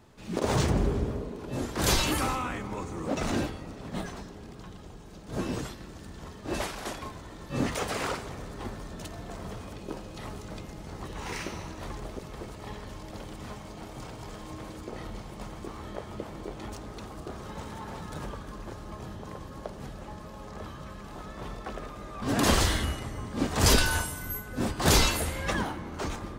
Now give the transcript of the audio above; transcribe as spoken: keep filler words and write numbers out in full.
Die, mother of...